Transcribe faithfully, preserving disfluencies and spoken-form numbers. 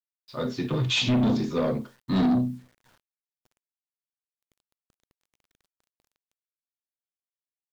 als die Deutschen, muss ich sagen. Mhm.